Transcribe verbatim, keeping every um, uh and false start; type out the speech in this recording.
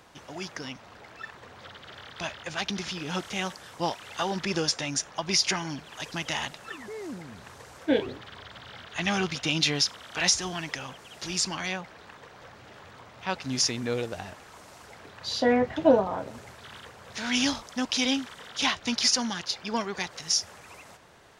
a weakling. But if I can defeat Hooktail, well, I won't be those things. I'll be strong, like my dad. Hmm. I know it'll be dangerous, but I still want to go. Please, Mario? How can you say no to that? Sure, come along. For real? No kidding? Yeah, thank you so much. You won't regret this.